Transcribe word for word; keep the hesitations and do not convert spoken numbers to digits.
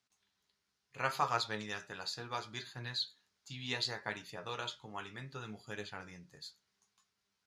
ráfagas venidas de las selvas vírgenes, tibias y acariciadoras como alimento de mujeres ardientes.